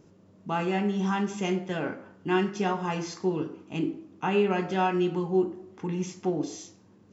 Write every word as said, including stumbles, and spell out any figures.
Bayanihan Centre, Nan Chiau High School and Ayer Rajah Neighbourhood Police Post